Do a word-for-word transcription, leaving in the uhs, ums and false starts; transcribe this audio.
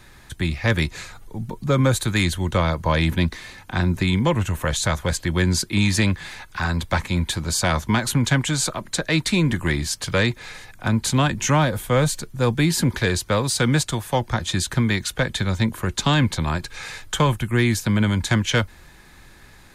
be heavy, though most of these will die out by evening, and the moderate or fresh southwesterly winds easing and backing to the south. Maximum temperatures up to eighteen degrees today, and tonight dry at first. There'll be some clear spells, so mist or fog patches can be expected, I think, for a time tonight. twelve degrees the minimum temperature.